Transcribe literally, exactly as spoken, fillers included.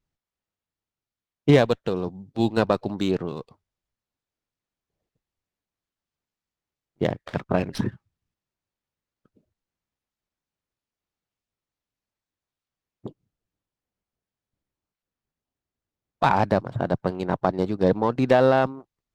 Iya betul, bunga bakung biru. Ya keren sih. Pak ada mas, ada penginapannya juga. Mau di dalam